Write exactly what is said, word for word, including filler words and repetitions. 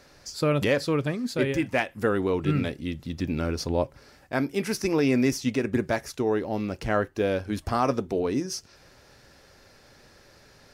sort of, yep. sort of thing. So It yeah. did that very well, didn't mm. it? You, you didn't notice a lot. Um, interestingly, in this, you get a bit of backstory on the character who's part of the boys.